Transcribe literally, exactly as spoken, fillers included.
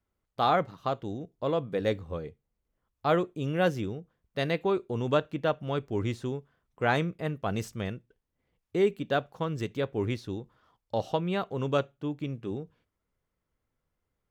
তাৰ ভাষাটোও অলপ বেলেগ হয় আৰু ইংৰাজীও তেনেকৈ অনুবাদ কিতাপ মই পঢ়িছোঁ ক্ৰাইম এণ্ড পানিচমেণ্ট এই কিতাপখন যেতিয়া পঢ়িছোঁ অসমীয়া অনুবাদটো কিন্তু